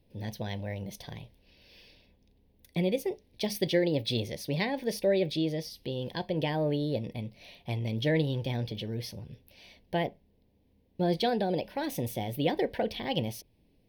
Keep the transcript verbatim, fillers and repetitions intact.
And that's why I'm wearing this tie. And it isn't just the journey of Jesus. We have the story of Jesus being up in Galilee and, and, and then journeying down to Jerusalem. But, well, as John Dominic Crossan says, the other protagonists